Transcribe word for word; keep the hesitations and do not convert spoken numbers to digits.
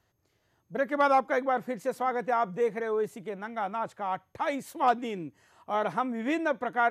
Break के बाद आपका एक बार फिर से स्वागत है। आप देख रहे हो इसी के नंगा नाच का अट्ठाईसवां दिन और हम विभिन्न प्रकार